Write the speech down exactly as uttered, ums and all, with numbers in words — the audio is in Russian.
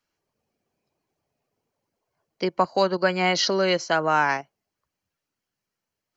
ты походу гоняешь лысого